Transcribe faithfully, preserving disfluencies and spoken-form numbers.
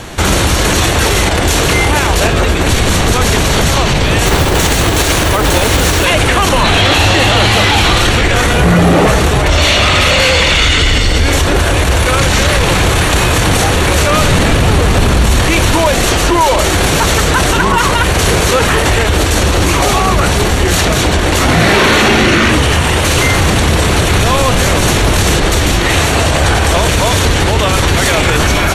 Wow, that thing is fucking tough, man. Hey, come on! We got that going. Dude, this thing's gotta go. It's gotta go. Decoy destroyed! Look, no, no. Oh, oh, hold on. I got this.